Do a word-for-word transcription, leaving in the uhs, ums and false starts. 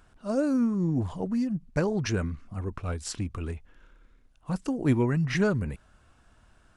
"Oh, are we in Belgium?" I replied sleepily. "I thought we were in Germany."